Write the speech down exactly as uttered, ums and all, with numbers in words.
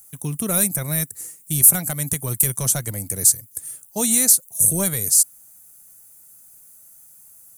cultura de Internet y francamente cualquier cosa que me interese. Hoy es jueves.